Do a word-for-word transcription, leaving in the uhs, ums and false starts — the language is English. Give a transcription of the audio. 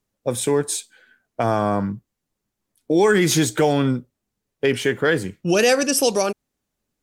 of sorts. Um, or he's just going apeshit crazy. Whatever this LeBron